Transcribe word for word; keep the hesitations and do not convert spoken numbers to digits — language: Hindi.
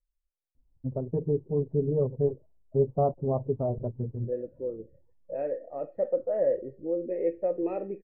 निकलते थे स्कूल के लिए और फिर एक साथ वापस आया करते थे। बिल्कुल। यार अच्छा, पता है स्कूल में एक साथ मार भी